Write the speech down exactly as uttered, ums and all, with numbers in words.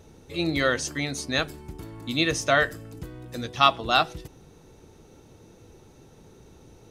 Taking your screen snip, you need to start in the top left